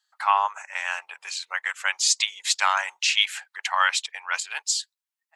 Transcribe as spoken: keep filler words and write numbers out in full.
and this is my good friend Steve Stein, chief guitarist in residence.